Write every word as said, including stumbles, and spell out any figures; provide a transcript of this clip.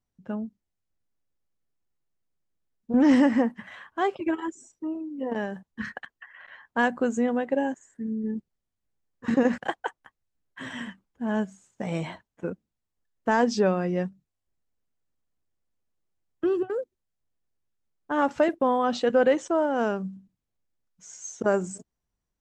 Então. Ai, que gracinha! A cozinha é uma gracinha. Tá certo. Tá joia. Uhum. Ah, foi bom. Achei, adorei sua, suas